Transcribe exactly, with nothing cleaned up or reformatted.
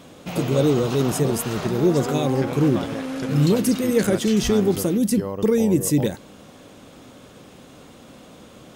Как говорил во время сервисного перерыва Карл Круг. Но теперь я хочу еще и в абсолюте проявить себя.